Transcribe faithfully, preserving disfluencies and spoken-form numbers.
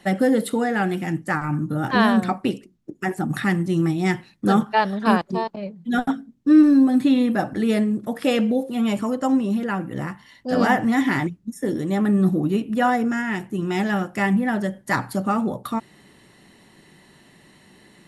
ไปเพื่อจะช่วยเราในการจำหรือว่าค่เรื่องท็อปิะกมันสำคัญจริงไหมอ่ะเนาะเหมือนกันเออค่ะใช่เนาะอืมบางทีแบบเรียนโอเคบุ๊กยังไงเขาก็ต้องมีให้เราอยู่แล้วแต่ว่าอืมเนื้อหาในหนังสือเนี่ยมันโหยิบย่อยมากจริงไหมเราการที่เราจะจับเฉพาะหัวข้อ